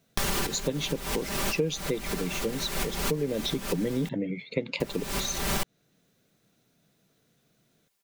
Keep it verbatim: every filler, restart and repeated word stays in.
The Spanish approach to church-state relations was problematic for many American Catholics.